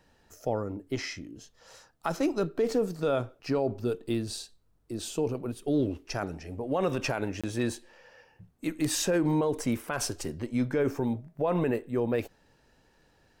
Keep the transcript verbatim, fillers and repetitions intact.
foreign issues. I think the bit of the job that is is sort of, well, it's all challenging, but one of the challenges is it is so multifaceted that you go from one minute you're making